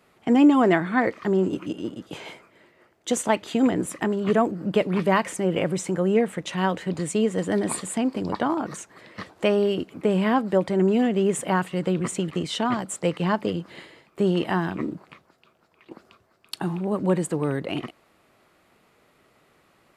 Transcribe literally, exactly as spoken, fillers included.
And they know in their heart, I mean, just like humans, I mean, you don't get revaccinated every single year for childhood diseases, and it's the same thing with dogs. They they have built-in immunities after they receive these shots. They have the, the um, oh, what, what is the word?